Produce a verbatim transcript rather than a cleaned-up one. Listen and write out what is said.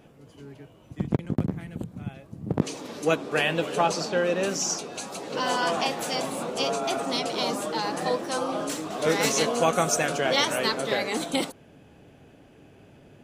That's really good. Do you know what kind of, uh, what brand of processor it is? Uh, it's, it's, it, its name is uh, Qualcomm. Oh, it's a Qualcomm Snapdragon, yeah, right? Snapdragon. Okay.